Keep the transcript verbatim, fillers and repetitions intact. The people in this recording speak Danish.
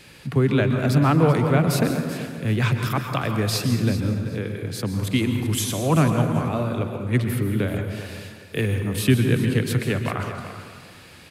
på et eller andet. Altså med andre ord, ikke være dig selv. Jeg har dræbt dig ved at sige et eller andet, øh, som måske enten kunne såre dig enormt meget, eller hvor du virkelig følte, at øh, når du siger det der, Michael, så kan jeg bare